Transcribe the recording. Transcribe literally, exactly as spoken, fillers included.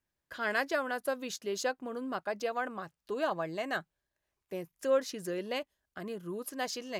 खाणा जेवणाचो विश्लेशक म्हणून म्हाका जेवण मात्तूय आवडलें ना. तें चड शिजयल्लें आनी रूच नाशिल्लें.